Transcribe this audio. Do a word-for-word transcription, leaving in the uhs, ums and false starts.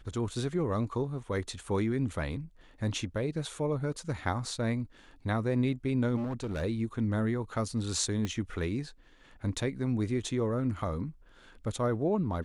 The daughters of your uncle have waited for you in vain, and she bade us follow her to the house, saying, Now there need be no more delay, you can marry your cousins as soon as you please, and take them with you to your own home. But I warn my